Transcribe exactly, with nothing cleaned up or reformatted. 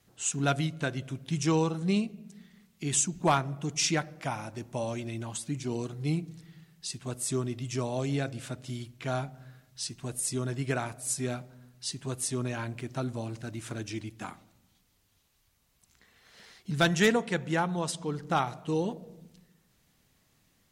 sulla vita di tutti i giorni e su quanto ci accade poi nei nostri giorni, situazioni di gioia, di fatica, situazione di grazia, situazione anche talvolta di fragilità. Il Vangelo che abbiamo ascoltato